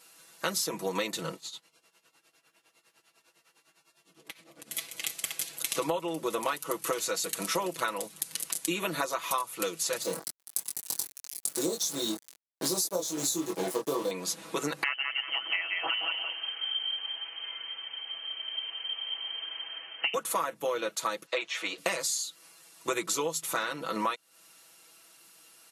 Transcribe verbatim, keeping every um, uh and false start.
and simple maintenance. The model with a microprocessor control panel even has a half-load setting. The H V is especially suitable for buildings with an wood-fired boiler type H V S with exhaust fan and mic